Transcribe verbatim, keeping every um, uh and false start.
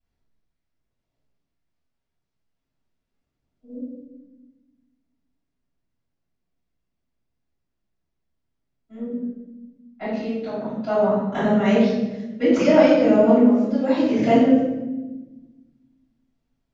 إمم. أكيد طبعًا، طبعًا، أنا معاكِ. طَب أنتِ إيه رأيِك، هو المفروض الواحد يتكلّم